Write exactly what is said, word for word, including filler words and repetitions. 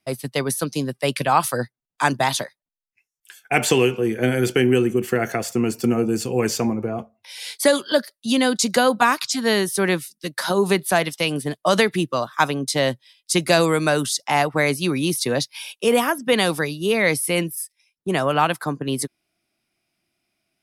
that there was something that they could offer and better. Absolutely. And it's been really good for our customers to know there's always someone about. So look, you know, to go back to the sort of the COVID side of things and other people having to to go remote, uh, whereas you were used to it, it has been over a year since, you know, a lot of companies